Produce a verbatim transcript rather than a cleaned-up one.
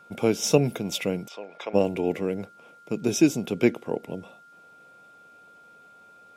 impose some constraints on command ordering, but this isn't a big problem.